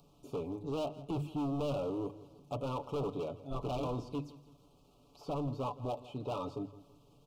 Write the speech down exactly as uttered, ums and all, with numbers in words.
thing that if you know about Claudia, okay. because it sums up what she does, and